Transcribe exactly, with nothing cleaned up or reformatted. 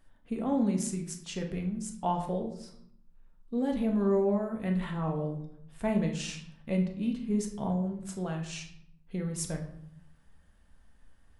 He only seeks chippings, offals. Let him roar and howl, famish, and eat his own flesh. He respect.